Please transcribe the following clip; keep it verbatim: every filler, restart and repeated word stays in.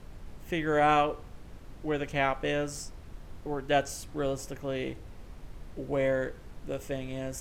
figure out where the cap is, or that's realistically where the thing is.